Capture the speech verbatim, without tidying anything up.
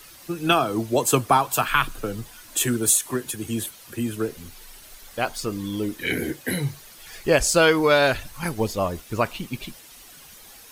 know what's about to happen to the script that he's he's written. Absolutely. Yeah. So uh, where was I? Because I keep you keep